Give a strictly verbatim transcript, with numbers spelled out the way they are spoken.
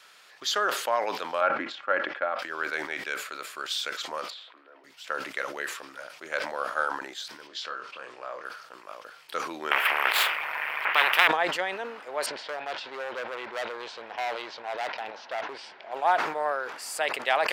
We sort of followed the Modbeats, tried to copy everything they did for the first six months, and then we started to get away from that. We had more harmonies, and then we started playing louder and louder. The Who influence. By the time I joined them, it wasn't so much the old Everly Brothers and Hollies and all that kind of stuff. It was a lot more psychedelic.